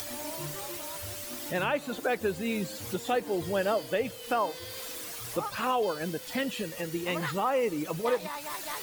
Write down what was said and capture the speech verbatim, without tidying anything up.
And I suspect as these disciples went out, they felt the power and the tension and the anxiety of what it